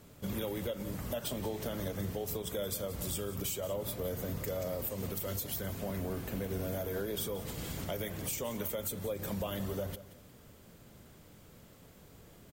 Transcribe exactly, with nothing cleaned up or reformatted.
You know, we've got excellent goaltending. I think both those guys have deserved the shutouts, but I think uh, from a defensive standpoint, we're committed in that area. So I think strong defensive play combined with that.